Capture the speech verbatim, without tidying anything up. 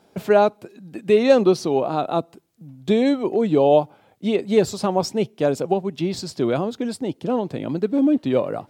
För att det är ju ändå så att du och jag, Jesus han var snickare, så what would Jesus do? Han skulle snickra någonting, ja, men det behöver man inte göra.